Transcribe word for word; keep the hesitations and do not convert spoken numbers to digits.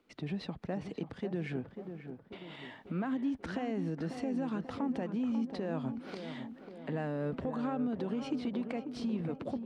de jeu sur place et près de jeu. Mardi treize, de seize heures trente à dix-huit heures, le programme de réussite éducative